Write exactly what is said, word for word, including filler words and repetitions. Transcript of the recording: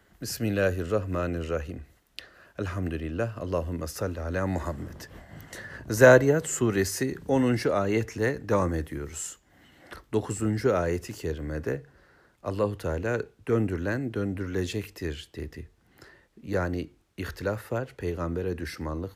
Bismillahirrahmanirrahim. Elhamdülillah. Allahümme salli ala Muhammed. Zariyat suresi onuncu ayetle devam ediyoruz. dokuzuncu ayeti kerimede Allahu Teala döndürülen döndürülecektir dedi. Yani ihtilaf var, peygambere düşmanlık